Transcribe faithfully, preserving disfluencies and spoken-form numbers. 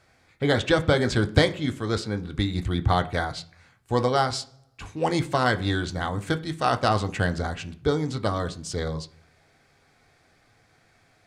Hey guys, Jeff Beggins here. Thank you for listening to the B E three podcast. For the last twenty-five years now, with fifty-five thousand transactions, billions of dollars in sales,